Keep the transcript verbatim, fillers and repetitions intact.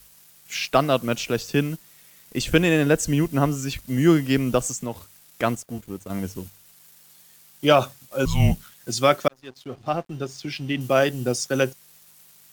Standardmatch schlechthin. Ich finde, in den letzten Minuten haben sie sich Mühe gegeben, dass es noch ganz gut wird, sagen wir so. Ja, also es war quasi jetzt zu erwarten, dass zwischen den beiden das relativ